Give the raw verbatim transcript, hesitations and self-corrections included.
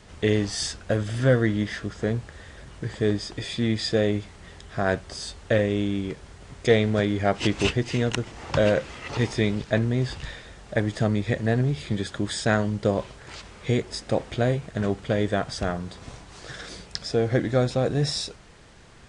is a very useful thing, because if you say had a game where you have people hitting other uh, hitting enemies, every time you hit an enemy you can just call sound dot hit dot play and it'll play that sound. So hope you guys like this.